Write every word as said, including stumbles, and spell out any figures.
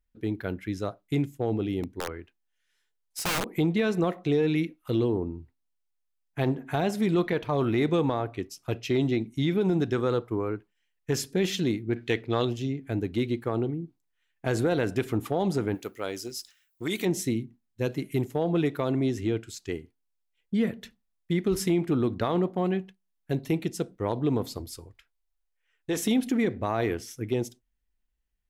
developing countries are informally employed. So India is not clearly alone. And as we look at how labor markets are changing even in the developed world, especially with technology and the gig economy, as well as different forms of enterprises, we can see that the informal economy is here to stay. Yet, people seem to look down upon it and think it's a problem of some sort. There seems to be a bias against